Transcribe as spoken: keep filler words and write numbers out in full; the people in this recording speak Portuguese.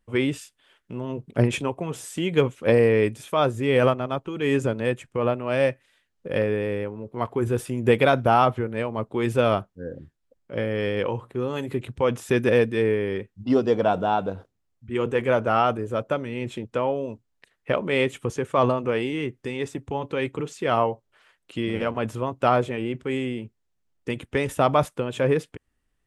talvez não, a gente não consiga é, desfazer ela na natureza, né? Tipo, ela não é, é, um- uma coisa assim degradável, né? Uma coisa É. é, orgânica que pode ser é, é, Biodegradada. biodegradada, exatamente. Então, realmente, você falando aí, tem esse ponto aí crucial, que é É. uma desvantagem aí, e tem que pensar bastante a respeito.